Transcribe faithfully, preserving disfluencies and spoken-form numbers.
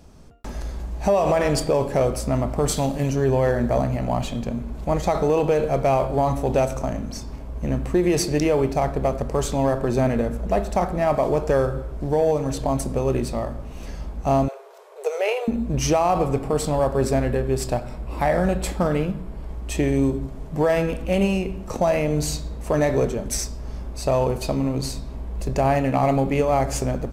Hello, my name is Bill Coates and I'm a personal injury lawyer in Bellingham, Washington. I want to talk a little bit about wrongful death claims. In a previous video we talked about the personal representative. I'd like to talk now about what their role and responsibilities are. Um, the main job of the personal representative is to hire an attorney to bring any claims for negligence. So if someone was to die in an automobile accident, the